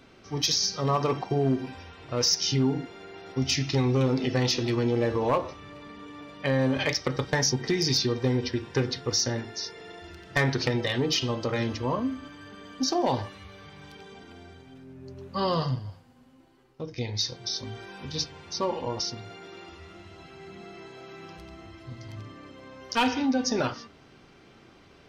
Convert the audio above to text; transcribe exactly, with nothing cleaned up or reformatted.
which is another cool uh, skill which you can learn eventually when you level up. And Expert Offense increases your damage with thirty percent hand-to-hand damage, not the range one, and so on. Ah, that game is awesome, just so awesome. I think that's enough.